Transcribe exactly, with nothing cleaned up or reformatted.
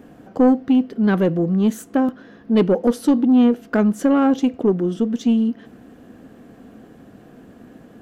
koupit na webu města nebo osobně v kanceláři klubu Zubří